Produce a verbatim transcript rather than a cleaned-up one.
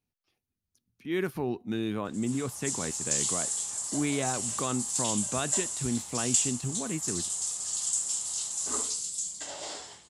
Beautiful move on. I mean, your segues today are great. We have uh, gone from budget to inflation to what is it?